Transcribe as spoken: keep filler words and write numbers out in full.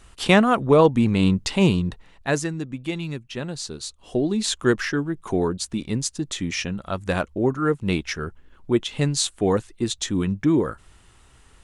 cannot well be maintained, as in the beginning of Genesis, Holy Scripture records the institution of that order of nature which henceforth is to endure.